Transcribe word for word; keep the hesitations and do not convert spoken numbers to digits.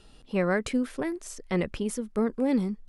Here are two flints and a piece of burnt linen.